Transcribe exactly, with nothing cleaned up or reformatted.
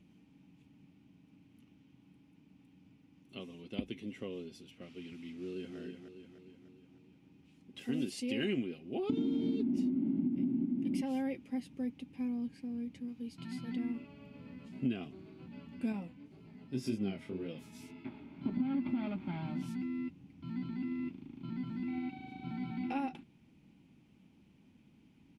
Although without the controller, this is probably going to be really hard. Really, really, really hard. Turn the steering wheel. What? Accelerate, press brake to pedal, accelerate to release to slow down. No. Go. This is not for real. Prepare to qualify. Uh.